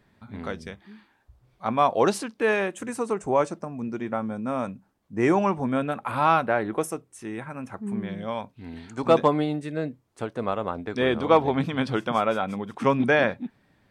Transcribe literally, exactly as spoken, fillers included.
그러니까 음. 이제 아마 어렸을 때 추리소설 좋아하셨던 분들이라면은 내용을 보면은 아, 나 읽었었지 하는 작품이에요. 음. 음. 누가 근데, 범인인지는 절대 말하면 안 되고요. 네, 누가 범인이면 절대 말하지 않는 거죠. 그런데